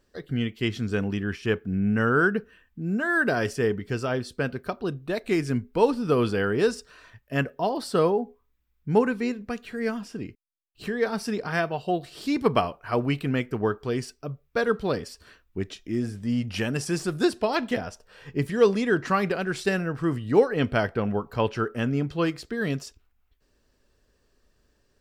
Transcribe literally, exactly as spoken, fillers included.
a communications and leadership nerd. Nerd, I say, because I've spent a couple of decades in both of those areas, and also motivated by curiosity. Curiosity I have a whole heap about how we can make the workplace a better place, which is the genesis of this podcast. If you're a leader trying to understand and improve your impact on work culture and the employee experience,